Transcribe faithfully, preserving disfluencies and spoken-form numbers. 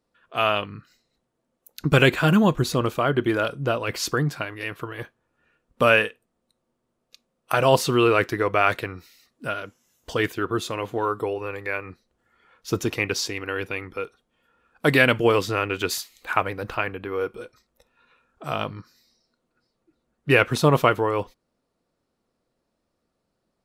Um, but I kind of want Persona five to be that, that like springtime game for me. But I'd also really like to go back and uh, play through Persona four Golden again, since it came to Steam and everything. But again, it boils down to just having the time to do it. But um, yeah, Persona five Royal.